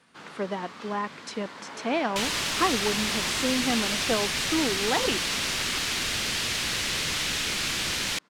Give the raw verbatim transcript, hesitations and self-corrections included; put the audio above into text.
For that black-tipped tail, I wouldn't have seen him until too late.